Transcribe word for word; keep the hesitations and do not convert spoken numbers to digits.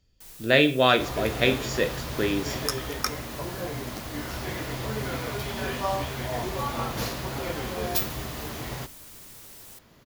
Lay whites by H six, please.